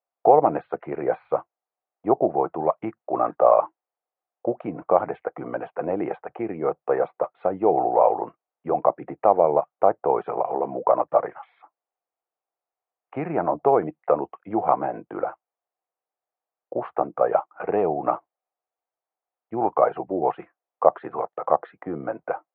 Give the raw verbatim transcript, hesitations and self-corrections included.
Kolmannessa kirjassa joku voi tulla ikkunan taa. Kukin kaksikymmentäneljä kirjoittajasta sai joululaulun, jonka piti tavalla tai toisella olla mukana tarinassa. Kirjan on toimittanut Juha Mäntylä. Kustantaja Reuna. Julkaisuvuosi kaksituhattakaksikymmentä.